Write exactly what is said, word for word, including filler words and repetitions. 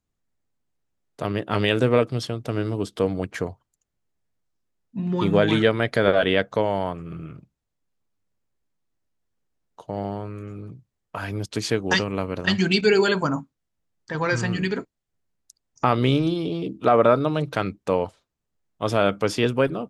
También, a mí el de Black Museum también me gustó mucho. Muy, muy Igual y bueno. yo me quedaría con, con, ay, no estoy San, seguro, la San verdad. Junipero igual es bueno. ¿Te acuerdas de San Mm, Junipero? a mí, la verdad, no me encantó. O sea, pues sí es bueno,